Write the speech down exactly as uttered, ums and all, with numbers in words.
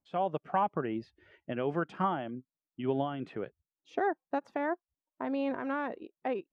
saw the properties, and over time, you align to it. Sure, that's fair. I mean, I'm not, I,